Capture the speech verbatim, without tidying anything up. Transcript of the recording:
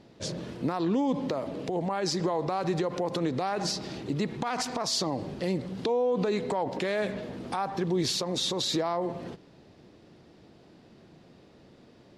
na luta por mais igualdade de oportunidades e de participação em toda e qualquer atribuição social.